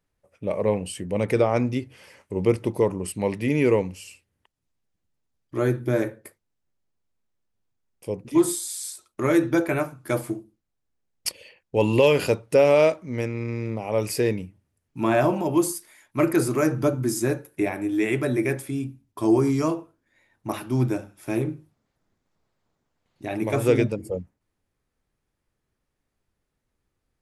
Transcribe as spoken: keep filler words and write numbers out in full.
لا راموس، يبقى انا كده عندي روبرتو كارلوس، مالديني، راموس. رايت باك. اتفضل. بص، رايت باك انا هاخد كافو. والله خدتها من على لساني. ما هم بص، مركز الرايت باك بالذات يعني اللعيبه اللي جت فيه قويه، محدوده، فاهم؟ يعني محدودة كافو. جدا فعلا.